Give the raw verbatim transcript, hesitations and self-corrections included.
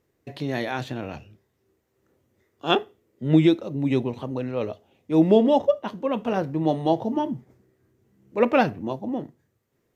client yi en général ah mu yëg ak mu yëgul xam nga ni loola yow moom moo ko ndax borom place bi moom moo ko moom borom place bi moo ko moom